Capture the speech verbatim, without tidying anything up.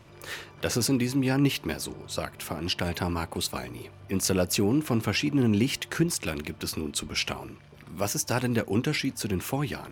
Das ist in diesem Jahr nicht mehr so, sagt Veranstalter Markus Walny. Installationen von verschiedenen Lichtkünstlern gibt es nun zu bestaunen. Was ist da denn der Unterschied zu den Vorjahren?